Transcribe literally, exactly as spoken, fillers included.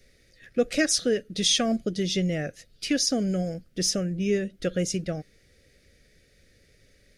L'Orchestre de chambre de Genève tire son nom de son lieu de résidence.